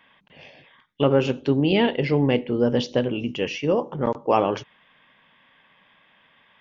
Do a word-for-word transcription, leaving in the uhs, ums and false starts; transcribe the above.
La vasectomia és un mètode d'esterilització en el qual els